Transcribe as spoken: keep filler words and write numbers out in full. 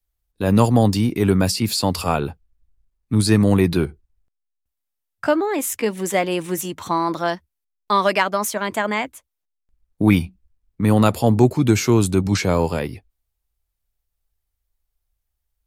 La Normandie et le Massif central. Nous aimons les deux. Comment est-ce que vous allez vous y prendre? En regardant sur Internet? Oui, mais on apprend beaucoup de choses de bouche à oreille.